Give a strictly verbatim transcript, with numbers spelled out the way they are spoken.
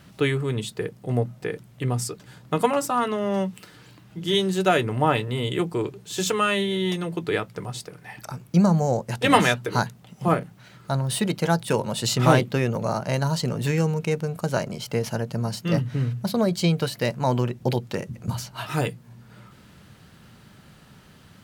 というふうにして思っています。中村さん、あの議員時代の前によく獅子舞のことやってましたよね。あ、今もやってます。今もやってる。はい、はい、あの首里寺町の獅子舞というのが、はい、那覇市の重要無形文化財に指定されてまして、うんうん、まあ、その一員として、まあ、踊り踊っています。はい、はい